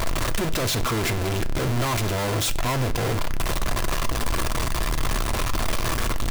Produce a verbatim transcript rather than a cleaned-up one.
It does occur to me, but not at all as probable.